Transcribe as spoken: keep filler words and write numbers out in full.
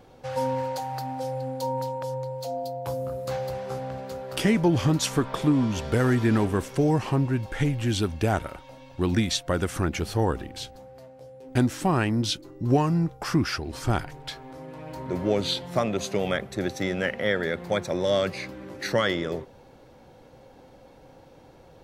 Cable hunts for clues buried in over four hundred pages of data released by the French authorities, and finds one crucial fact. There was thunderstorm activity in that area, quite a large trail.